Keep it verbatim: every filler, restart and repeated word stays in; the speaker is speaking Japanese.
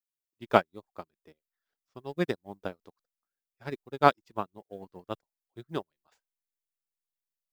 理解を深めて、その上で問題を解くと。やはりこれが一番の王道だというふうに思います。